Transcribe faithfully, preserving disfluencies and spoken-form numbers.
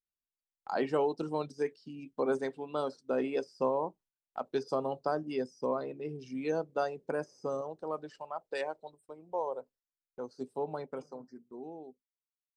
Aí já outros vão dizer que, por exemplo, não, isso daí é só a pessoa não tá ali, é só a energia da impressão que ela deixou na Terra quando foi embora. Então, se for uma impressão de dor,